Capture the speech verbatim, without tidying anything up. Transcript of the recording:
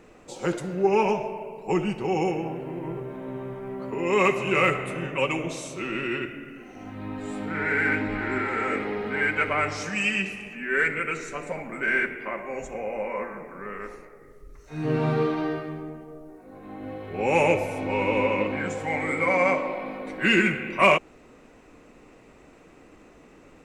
C'est toi, Polydore, que viens-tu m'annoncer? Seigneur, les débats juifs viennent de s'assembler par vos ordres. Enfin, ils sont là, qu'ils parlent.